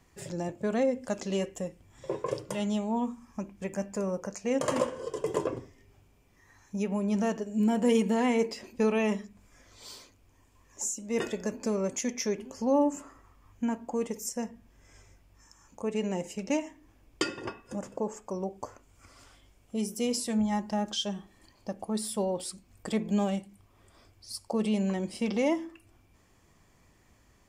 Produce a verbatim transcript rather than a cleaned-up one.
Пюре, котлеты. Для него вот приготовила котлеты. Ему не надо, надоедает пюре. Себе приготовила чуть-чуть плов на курице, куриное филе, морковка, лук. И здесь у меня также такой соус грибной с куриным филе.